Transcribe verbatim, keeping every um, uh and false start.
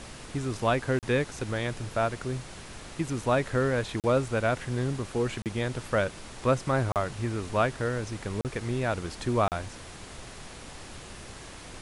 He's as like her, Dick, said my aunt emphatically. He's as like her as she was that afternoon before she began to fret. Bless my heart, he's as like her as he can look at me out of his two eyes.